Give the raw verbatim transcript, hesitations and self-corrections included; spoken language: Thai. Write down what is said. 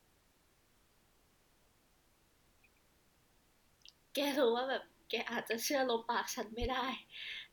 แกรู้ว่าแบบแกอาจจะเชื่อลมปากฉันไม่ได้